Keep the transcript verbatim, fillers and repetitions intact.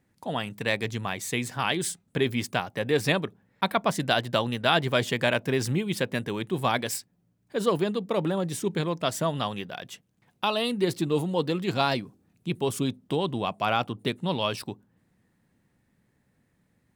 Com a entrega de mais seis raios, prevista até dezembro, a capacidade da unidade vai chegar a três mil e setenta e oito vagas, resolvendo o problema de superlotação na unidade. Além deste novo modelo de raio, que possui todo o aparato tecnológico